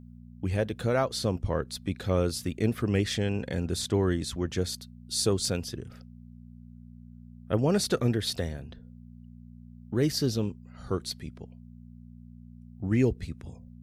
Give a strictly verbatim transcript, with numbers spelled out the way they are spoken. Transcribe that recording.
We had to cut out some parts because the information and the stories were just so sensitive. I want us to understand, racism hurts people, real people.